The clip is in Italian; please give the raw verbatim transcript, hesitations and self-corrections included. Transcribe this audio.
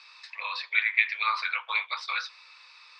esplosi, quelli che tipo non sei troppo tempo a sole.